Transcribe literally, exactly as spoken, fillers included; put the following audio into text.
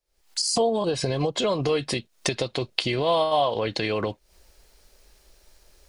そうですね。もちろんドイツ行ってた時は、割とヨーロッ